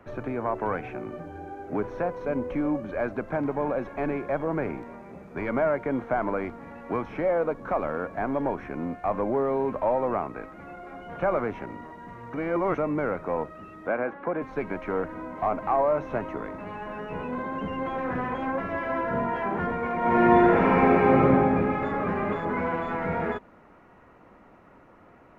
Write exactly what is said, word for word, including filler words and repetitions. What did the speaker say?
City of operation. With sets and tubes as dependable as any ever made, the American family will share the color and the motion of the world all around it. Television, clearly a miracle that has put its signature on our century.